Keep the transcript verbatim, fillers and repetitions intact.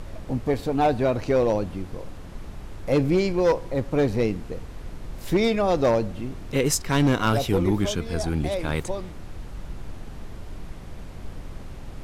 un personaggio archeologico, è vivo e presente fino ad oggi. Er ist keine archäologische Persönlichkeit.